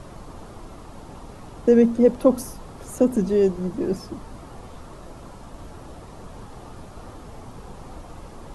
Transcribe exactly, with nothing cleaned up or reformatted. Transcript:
Demek ki hep tok satıcıya gidiyorsun.